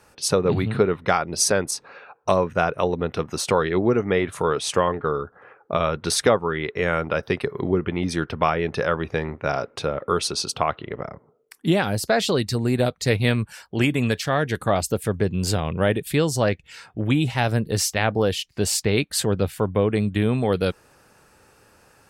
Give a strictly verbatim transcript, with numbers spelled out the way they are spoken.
so that mm-hmm. we could have gotten a sense of that element of the story. It would have made for a stronger uh, discovery, and I think it would have been easier to buy into everything that uh, Ursus is talking about. Yeah, especially to lead up to him leading the charge across the Forbidden Zone, right? It feels like we haven't established the stakes or the foreboding doom or the